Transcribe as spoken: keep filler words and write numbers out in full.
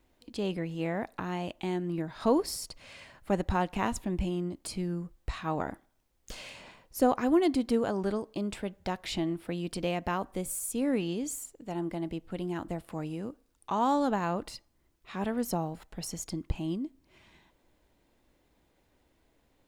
Jager here. I am your host for the podcast From Pain to Power. So I wanted to do a little introduction for you today about this series that I'm going to be putting out there for you, all about how to resolve persistent pain.